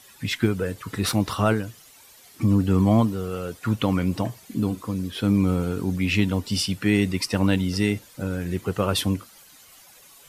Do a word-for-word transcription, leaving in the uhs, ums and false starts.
puisque bah, toutes les centrales nous demandent euh, tout en même temps. Donc nous sommes euh, obligés d'anticiper et d'externaliser euh, les préparations de